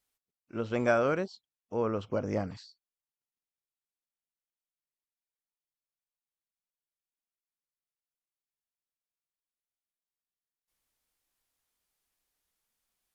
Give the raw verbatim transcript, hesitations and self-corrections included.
¿Los Vengadores o los Guardianes?